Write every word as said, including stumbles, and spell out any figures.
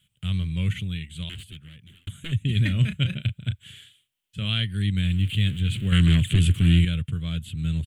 I'm emotionally exhausted right now, you know? So I agree, man. You can't just wear them out physically. You got to provide some mental